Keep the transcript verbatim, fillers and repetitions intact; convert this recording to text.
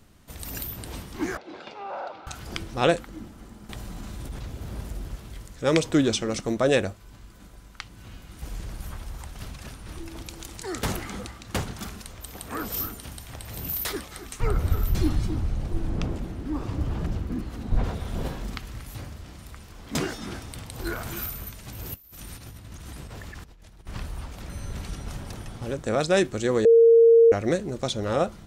Vale. Quedamos tú y yo solos, compañero. Vale, ¿te vas de ahí? Pues yo voy a curarme, no pasa nada.